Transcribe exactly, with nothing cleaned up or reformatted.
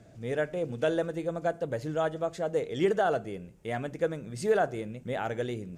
මේ රටේ මුදල් ඇමතිකම ගත්ත බැසිල් රාජපක්ෂ අද එළියට දාලා තියෙන්නේ. ඒ ඇමතිකමෙන් විසි වෙලා තියෙන්නේ මේ අරගලේ හින්දා.